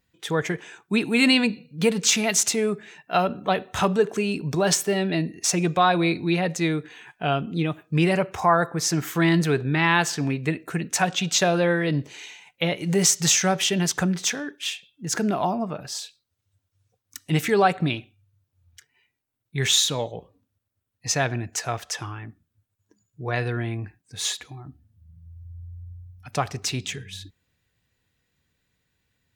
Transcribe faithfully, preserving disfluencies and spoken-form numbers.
to our church. We we didn't even get a chance to uh, like publicly bless them and say goodbye. We we had to um, you know meet at a park with some friends with masks, and we didn't couldn't touch each other. And, and this disruption has come to church. It's come to all of us. And if you're like me, your soul is having a tough time weathering the storm. I talk to teachers.